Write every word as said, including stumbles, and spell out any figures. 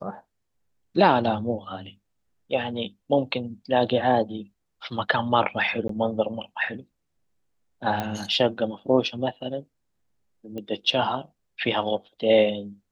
صح؟ لا لا مو غالي. يعني ممكن تلاقي عادي في مكان مرة حلو، منظر مرة حلو. آه شقة مفروشة مثلا لمدة شهر، فيها غرفتين،